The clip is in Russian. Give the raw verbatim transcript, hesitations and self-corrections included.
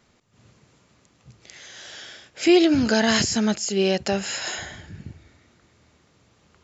фильм гора самоцветов